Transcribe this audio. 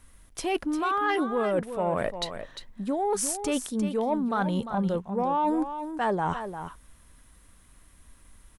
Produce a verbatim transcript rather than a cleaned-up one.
Take, Take my, my word, word for it. For it. You're, You're staking, staking your money, money on the, on wrong, the wrong fella. fella.